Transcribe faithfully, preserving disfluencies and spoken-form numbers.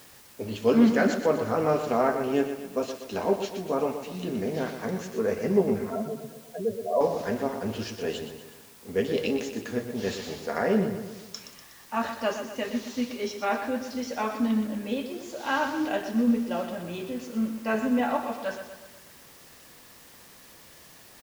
Und ich wollte dich ganz spontan mal fragen hier, was glaubst du, warum viele Männer Angst oder Hemmungen haben, eine Frau einfach anzusprechen? Und welche Ängste könnten das denn sein? Ach, das ist ja witzig. Ich war kürzlich auf einem Mädelsabend, also nur mit lauter Mädels, und da sind wir auch auf das